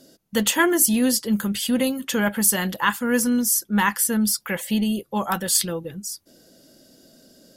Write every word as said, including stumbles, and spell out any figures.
The term is used in computing to represent aphorisms, maxims, graffiti, or other slogans.